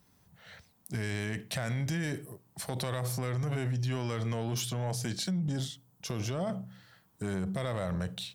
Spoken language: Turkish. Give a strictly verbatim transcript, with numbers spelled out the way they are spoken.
e, kendi fotoğraflarını ve videolarını oluşturması için bir çocuğa e, para vermek